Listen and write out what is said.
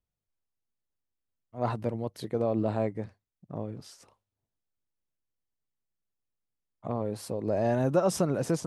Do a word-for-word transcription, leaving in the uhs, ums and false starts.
احضر ماتش كده ولا حاجة. اه يا اسطى. اه يا اسطى والله، يعني ده اصلا الاساس